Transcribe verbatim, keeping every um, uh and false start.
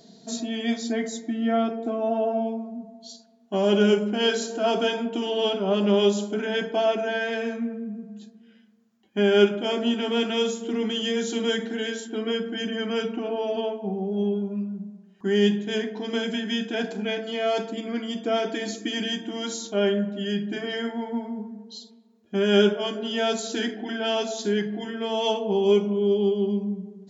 expiatos, ad festa ventura nos preparent, per Dominum nostrum Iesum Christum Filium Tuum, qui tecum vivit et regnat in unitate Spiritus Sancti Deus, per omnia saecula saeculorum.